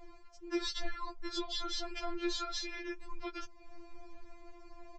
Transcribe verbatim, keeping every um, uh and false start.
This channel is also sometimes associated with